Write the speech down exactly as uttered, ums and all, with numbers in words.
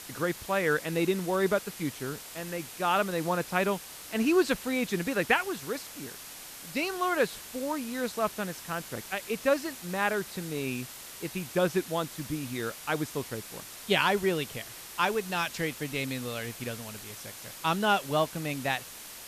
a great player, and they didn't worry about the future, and they got him, and they won a title, and he was a free agent to be. Like, that was riskier. Dame Lillard has four years left on his contract. I, it doesn't matter to me if he doesn't want to be here. I would still trade for him. Yeah, I really care. I would not trade for Damian Lillard if he doesn't want to be a Sixer. I'm not welcoming that.